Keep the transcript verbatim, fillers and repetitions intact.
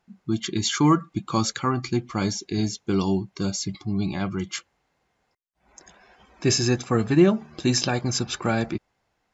which is short because currently price is below the simple moving average. This is it for a video. Please like and subscribe.